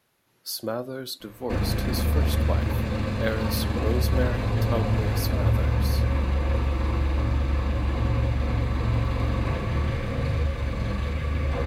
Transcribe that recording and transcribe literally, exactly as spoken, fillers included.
Smathers divorced his first wife, heiress Rosemary Tumley Smathers.